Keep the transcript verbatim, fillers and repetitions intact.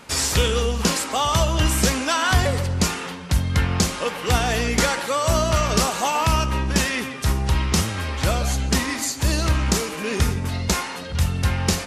Still this pulsing night, a flag I call a heartbeat. Just be still with me.